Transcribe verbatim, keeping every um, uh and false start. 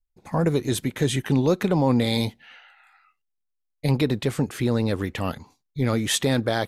part of it is because you can look at a Monet and get a different feeling every time. You know, you stand back,